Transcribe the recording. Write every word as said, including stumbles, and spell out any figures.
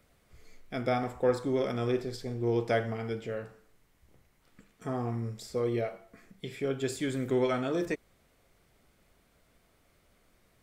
And then of course Google Analytics and Google Tag Manager. Um, so yeah, if you're just using Google Analytics,